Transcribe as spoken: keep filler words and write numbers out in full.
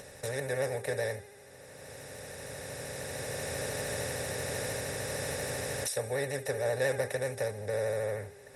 عايزين دماغهم كده يعني. السبوي دي بتبقى لعبة كده انت